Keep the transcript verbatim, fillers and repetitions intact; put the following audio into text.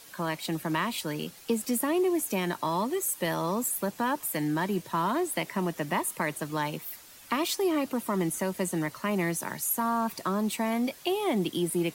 collection from Ashley is designed to withstand all the spills, slip-ups, and muddy paws that come with the best parts of life. Ashley high-performance sofas and recliners are soft, on-trend, and easy to